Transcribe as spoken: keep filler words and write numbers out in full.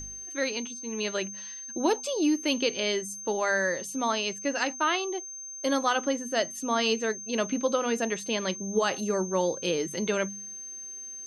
It's very interesting to me of like, what do you think it is for sommeliers? Because I find in a lot of places that sommeliers are, you know, people don't always understand like what your role is and don't